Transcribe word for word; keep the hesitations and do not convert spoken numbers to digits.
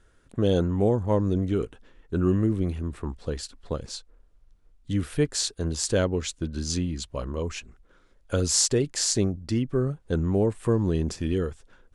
man more harm than good in removing him from place to place. You fix and establish the disease by motion. As stakes sink deeper and more firmly into the earth,